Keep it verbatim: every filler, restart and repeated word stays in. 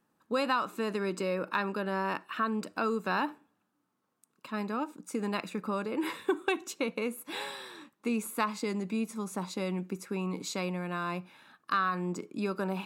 without further ado, I'm going to hand over, kind of, to the next recording, which is the session, the beautiful session between Shayna and I. And you're going to